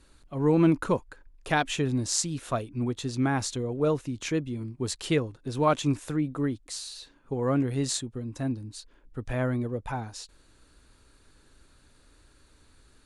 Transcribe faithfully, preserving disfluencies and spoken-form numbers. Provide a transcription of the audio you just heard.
A Roman cook, captured in a sea fight in which his master, a wealthy tribune, was killed, is watching three Greeks, who are under his superintendence, preparing a repast.